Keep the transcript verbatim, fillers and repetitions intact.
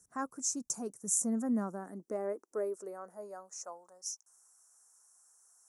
How could she take the sin of another and bear it bravely on her young shoulders?